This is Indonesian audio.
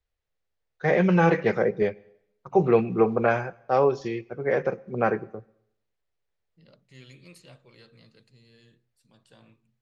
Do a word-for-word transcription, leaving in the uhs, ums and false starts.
Kayaknya menarik ya Kak itu ya. Aku belum belum pernah tahu sih, tapi kayaknya ter- menarik itu. Ya, di LinkedIn sih aku lihatnya jadi semacam